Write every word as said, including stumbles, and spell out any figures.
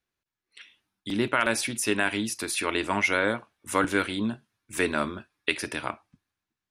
Il est par la suite scénariste sur Les Vengeurs, Wolverine, Venom, et cetera.